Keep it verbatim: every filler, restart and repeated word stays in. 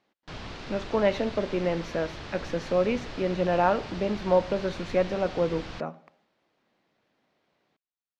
No es coneixen pertinences, accessoris i, en general, béns mobles associats a l'aqüeducte.